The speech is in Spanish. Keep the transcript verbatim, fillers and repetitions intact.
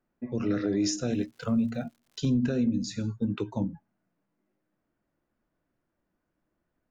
por la revista electrónica quinta dimensión punto com.